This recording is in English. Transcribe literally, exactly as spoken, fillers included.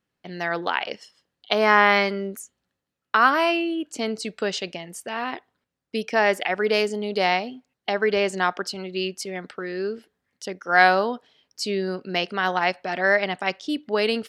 in their life. And I tend to push against that because every day is a new day. Every day is an opportunity to improve, to grow, to make my life better. And if I keep waiting